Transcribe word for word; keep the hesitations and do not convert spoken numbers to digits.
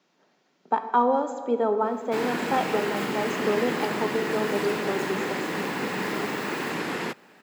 But ours be the one standing aside when my friends donate and hoping nobody notices.